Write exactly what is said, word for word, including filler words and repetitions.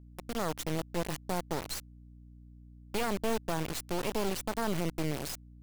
Tilauksemme pyörähtää pois. Pian pöytään istuu edellistä vanhempi mies.